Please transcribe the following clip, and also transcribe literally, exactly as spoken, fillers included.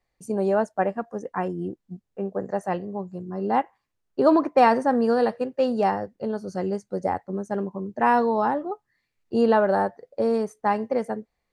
Si no llevas pareja, pues ahí encuentras a alguien con quien bailar. Y como que te haces amigo de la gente y ya en los sociales pues ya tomas a lo mejor un trago o algo. Y la verdad eh, está interesante